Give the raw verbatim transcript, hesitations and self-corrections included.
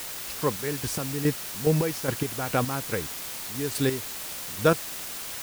belt सम्मिलित मुम्बई सर्किटबाट मात्रै यसले